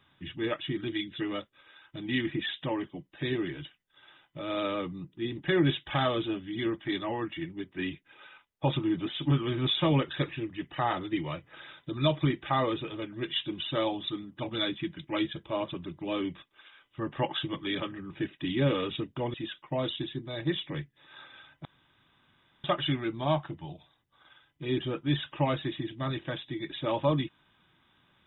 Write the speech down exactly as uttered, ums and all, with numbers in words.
We're actually living through a, a new historical period. Um, the imperialist powers of European origin, with the possibly the, with the sole exception of Japan anyway, the monopoly powers that have enriched themselves and dominated the greater part of the globe for approximately one hundred fifty years, have gone into this crisis in their history. What's actually remarkable is that this crisis is manifesting itself only